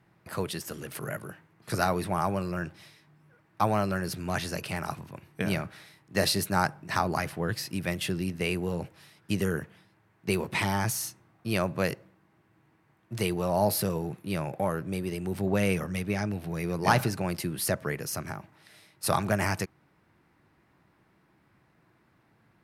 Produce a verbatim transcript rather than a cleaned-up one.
coaches to live forever because I always want I want to learn I want to learn as much as I can off of them. Yeah. You know, that's just not how life works. Eventually, they will either they will pass, you know, but they will also, you know, or maybe they move away, or maybe I move away. But yeah. life is going to separate us somehow. So I'm going to have to